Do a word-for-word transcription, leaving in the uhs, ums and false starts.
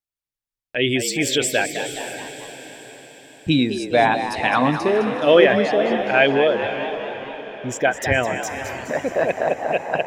He's he's just that good. He's that talented? Oh yeah, I would. He's got talent.